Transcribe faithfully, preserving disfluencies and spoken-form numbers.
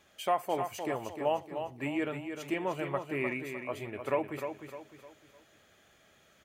Safolle ferskillende planten, dieren, skimmels en baktearjes as yn de tropyske.